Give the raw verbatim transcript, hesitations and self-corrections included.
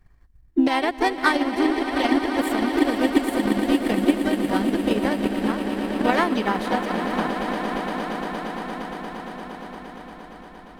Marathon आयोजन के उपरांत बसंत नगर के समुद्री कंढे पर गंद पेड़ा दिखना बड़ा निराशाजनक था।